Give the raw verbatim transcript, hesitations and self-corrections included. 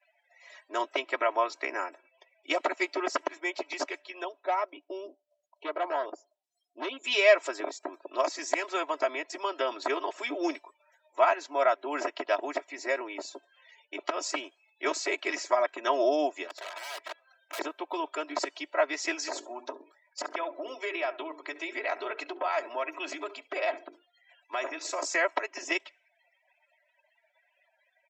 Não tem quebra-molas, não tem nada. E a prefeitura simplesmente diz que aqui não cabe um quebra-molas. Nem vieram fazer o estudo. Nós fizemos o levantamento e mandamos. Eu não fui o único. Vários moradores aqui da rua já fizeram isso. Então, assim, eu sei que eles falam que não houve essa rádio, mas eu estou colocando isso aqui para ver se eles escutam. Se tem algum vereador, porque tem vereador aqui do bairro, mora inclusive aqui perto. Mas ele só serve para dizer que